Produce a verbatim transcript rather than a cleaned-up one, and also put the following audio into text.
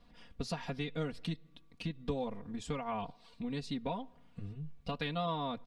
بصح هذه ايرث كي كي تدور بسرعه مناسبه تعطينا